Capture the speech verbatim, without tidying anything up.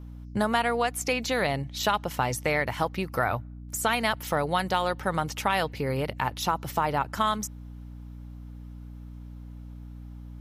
No matter what stage you're in, Shopify's there to help you grow. Sign up for a one dollar per month trial period at shopify dot com.